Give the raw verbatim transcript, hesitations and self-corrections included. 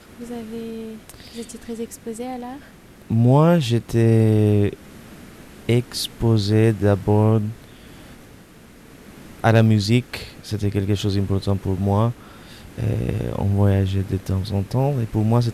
Vous, avez... vous étiez très exposé à l'art? Moi, j'étais exposé d'abord à la musique. C'était quelque chose d'important pour moi. Et on voyageait de temps en temps. Et pour moi, c'était